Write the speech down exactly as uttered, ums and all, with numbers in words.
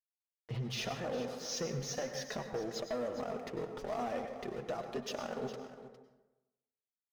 In Chile, same-sex couples are allowed to apply to adopt a child.